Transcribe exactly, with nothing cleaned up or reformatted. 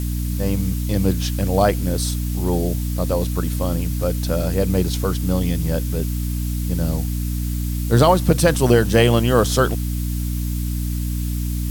name, image, and likeness rule. Thought that was pretty funny, but uh, he hadn't made his first million yet. But you know, there's always potential there, Jalen. You're a certain